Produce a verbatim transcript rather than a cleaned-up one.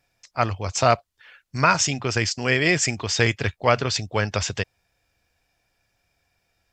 a los WhatsApp más cinco seis nueve, cinco seis tres cuatro, cinco cero siete cero.